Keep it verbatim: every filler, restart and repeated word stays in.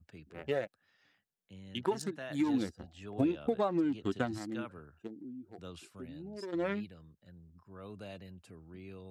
예. 이것을 이용해서 공포감을 조장하는 의혹, 음모론을